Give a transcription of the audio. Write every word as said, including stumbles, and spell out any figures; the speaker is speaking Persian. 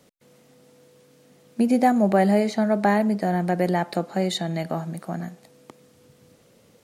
میدیدم موبایل هایشان را بر میدارند و به لپتاپ هایشان نگاه میکنند.